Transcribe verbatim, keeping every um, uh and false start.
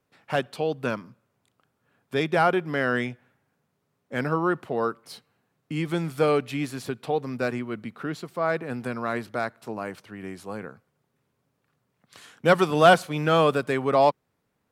had told them. They doubted Mary and her report, even though Jesus had told them that he would be crucified and then rise back to life three days later. Nevertheless, we know that they would all